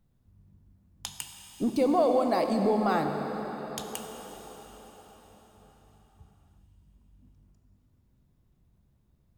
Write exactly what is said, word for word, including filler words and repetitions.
Nkemowo na Igbo man.